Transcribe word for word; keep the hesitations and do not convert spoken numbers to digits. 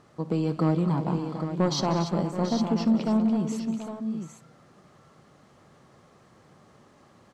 و به یه گاری نبرد. با شرف و عزتم توشون کم نیست.